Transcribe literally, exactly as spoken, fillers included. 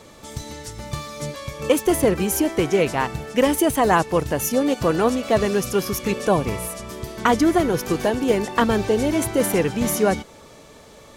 Este servicio te llega gracias a la aportación económica de nuestros suscriptores. Ayúdanos tú también a mantener este servicio activo.